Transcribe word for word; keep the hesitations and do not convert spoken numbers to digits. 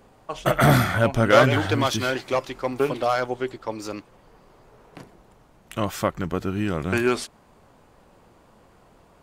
Ja, pack ein. Ja, mal schnell, ich glaube, die kommen von daher, wo wir gekommen sind. Oh fuck, eine Batterie, Alter. Hier ist